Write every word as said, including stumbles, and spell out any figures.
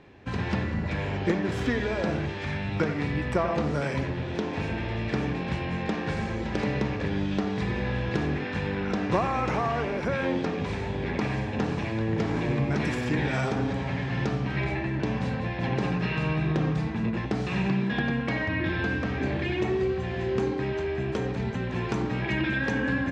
In de file ben je niet alleen. Waar ga je heen met die file?